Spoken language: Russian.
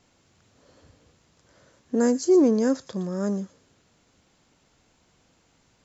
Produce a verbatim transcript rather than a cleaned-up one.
найди меня в тумане